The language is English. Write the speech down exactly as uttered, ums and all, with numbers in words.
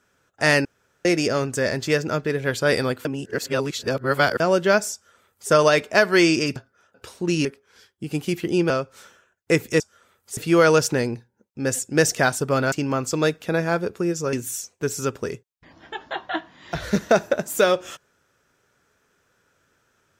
and lady owns it, and she hasn't updated her site in like meet or scale email address. So like every please, you can keep your email. If if, if you are listening, Miss Miss Casabona, eighteen months, I'm like, can I have it, please? Like, this is a plea. So